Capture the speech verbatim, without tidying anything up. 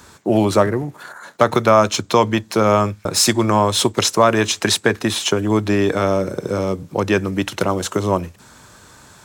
u Zagrebu. Tako da će to biti uh, sigurno super stvar jer će trideset pet tisuća ljudi uh, uh, odjednom biti u tramvajskoj zoni.